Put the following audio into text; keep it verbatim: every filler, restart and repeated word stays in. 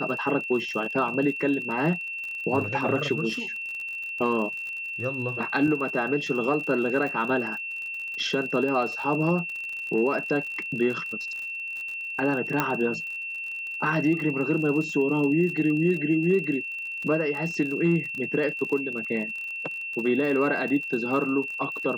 بتحرك بوشه يعني فاهم عمال يتكلم معاه وهو ما بيتحركش بوشه. اه يلا راح قال له ما تعملش الغلطه اللي غيرك عملها، الشنطه ليها اصحابها ووقتك بيخلص. انا مترعب يا اسطى، قعد يجري من غير ما يبص وراه ويجري ويجري ويجري، بدأ يحس انه ايه متراقب في كل مكان، وبيلاقي الورقه دي بتظهر له اكتر